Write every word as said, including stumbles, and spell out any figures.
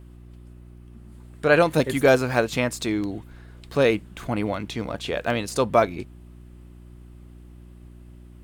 But I don't think it's, you guys have had a chance to play twenty-one too much yet. I mean, it's still buggy.